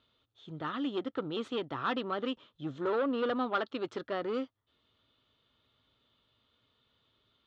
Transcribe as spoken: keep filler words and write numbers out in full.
இந்த ஆளு எதுக்கு மீசைய தாடி மாதிரி இவ்ளோ நீளமா வளர்த்தி வச்சிருக்காரு?